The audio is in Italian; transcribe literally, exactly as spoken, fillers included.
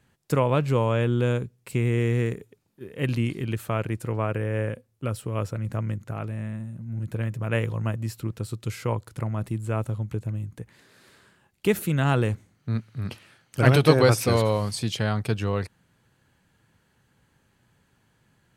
trova Joel che è lì e le fa ritrovare la sua sanità mentale momentaneamente, ma lei ormai è distrutta, sotto shock, traumatizzata completamente. Che finale! Mm-hmm. E tutto questo pazzesco. Sì, c'è anche Joel